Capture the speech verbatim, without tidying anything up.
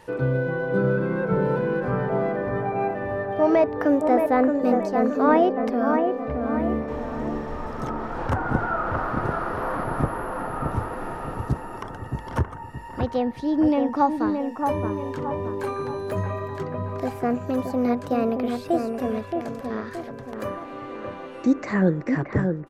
Womit kommt das Sandmännchen heute? Mit dem fliegenden Koffer. Das Sandmännchen hat dir eine Geschichte mitgebracht. Die Tarnkappe.